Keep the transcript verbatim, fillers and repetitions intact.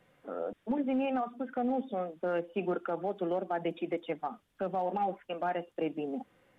Mulți din ei mi-au spus că nu sunt siguri că votul lor va decide ceva, că va urma o schimbare spre bine.